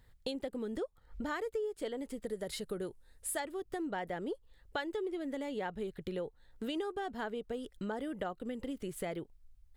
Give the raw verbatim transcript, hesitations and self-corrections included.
ఇంతకుముందు, భారతీయ చలనచిత్ర దర్శకుడు సర్వోత్తమ్ బాదామి పంతొమ్మిది వందల యాభై ఒకటిలో వినోబా భావేపై మరో డాక్యుమెంటరీ తీశారు.